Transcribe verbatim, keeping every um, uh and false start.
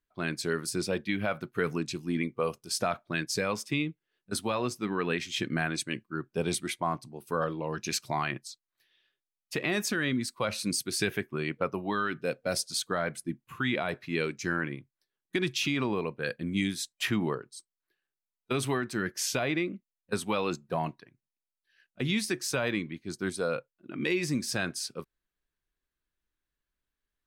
Plan Services, I do have the privilege of leading both the stock plan sales team as well as the relationship management group that is responsible for our largest clients. To answer Amy's question specifically about the word that best describes the pre-I P O journey, I'm going to cheat a little bit and use two words. Those words are exciting as well as daunting. I used exciting because there's a, an amazing sense of